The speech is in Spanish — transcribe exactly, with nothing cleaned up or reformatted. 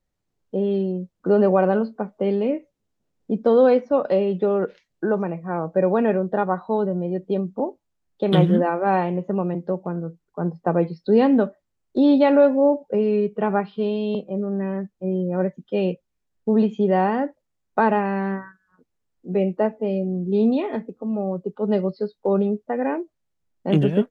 eh, donde guardan los pasteles y todo eso eh, yo lo manejaba. Pero bueno, era un trabajo de medio tiempo que me Ujú. ayudaba en ese momento cuando, cuando estaba yo estudiando. Y ya luego eh, trabajé en una, eh, ahora sí que publicidad para ventas en línea, así como tipos negocios por Instagram. Entonces, Ya.